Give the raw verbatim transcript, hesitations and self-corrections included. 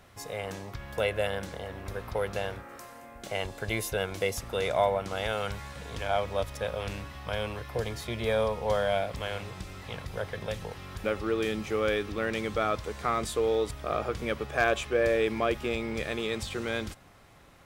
and play them and record them and produce them basically all on my own. You know, I would love to own my own recording studio or uh, my own, you know, record label. I've really enjoyed learning about the consoles, uh, hooking up a patch bay, miking any instrument.